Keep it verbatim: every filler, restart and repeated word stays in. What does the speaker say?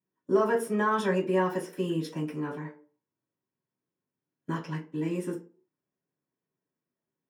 Lovett's not, or he'd be off his feed thinking of her. Not like blazes.